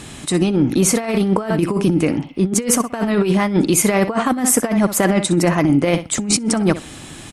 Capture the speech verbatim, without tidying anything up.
중인 이스라엘인과 미국인 등 인질 석방을 위한 이스라엘과 하마스 간 협상을 중재하는 데 중심적 역